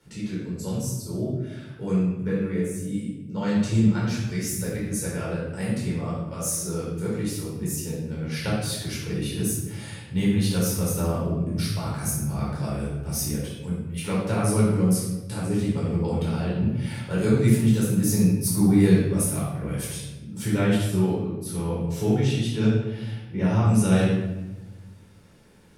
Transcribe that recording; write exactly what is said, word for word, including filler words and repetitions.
Titel und sonst so. Und wenn du jetzt die neuen Themen ansprichst, da gibt es ja gerade ein Thema, was äh, wirklich so ein bisschen äh, Stadtgespräch ist, nämlich das, was da oben im Sparkassenpark gerade passiert. Und ich glaube, da sollten wir uns tatsächlich mal drüber unterhalten, weil irgendwie finde ich das ein bisschen skurril, was da abläuft. Vielleicht so zur Vorgeschichte. Wir haben seit